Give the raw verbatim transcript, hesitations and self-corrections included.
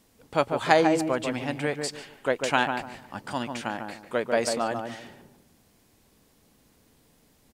Purple Haze by Jimi Hendrix, great track, iconic track, great bass line.